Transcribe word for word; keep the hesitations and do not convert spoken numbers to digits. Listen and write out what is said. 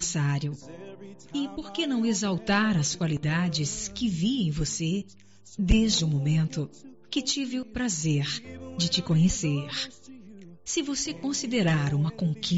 necessário. E por que não exaltar as qualidades que vi em você desde o momento que tive o prazer de te conhecer? Se você considerar uma conquista